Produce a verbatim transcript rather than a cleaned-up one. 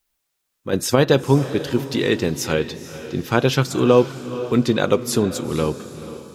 Mein zweiter Punkt betrifft die Elternzeit, den Vaterschaftsurlaub und den Adoptionsurlaub.